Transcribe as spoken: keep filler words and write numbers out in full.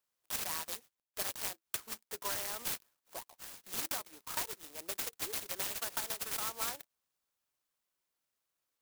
Savvy? That I can't tweet the gram? Well, U W Credit Union makes it easy to manage my finances online.